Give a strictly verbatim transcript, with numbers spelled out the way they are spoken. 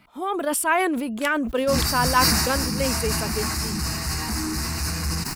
हम रसायन विज्ञान प्रयोगशालाक गन्ध नहि सहि सकैत छी।